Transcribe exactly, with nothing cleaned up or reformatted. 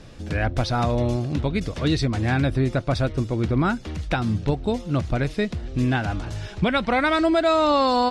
Te has pasado un poquito. Oye, si mañana necesitas pasarte un poquito más, tampoco nos parece nada mal. Bueno, programa número